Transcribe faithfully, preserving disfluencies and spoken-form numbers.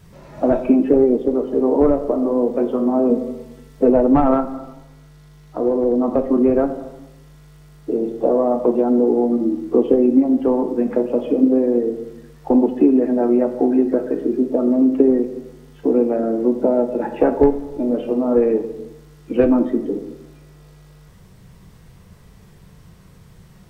a las quince horas, cuando personal de la Armada, a bordo de una patrullera, eh, estaba apoyando un procedimiento de incausación de combustibles en la vía pública, específicamente sobre la ruta Traschaco, en la zona de Remancito.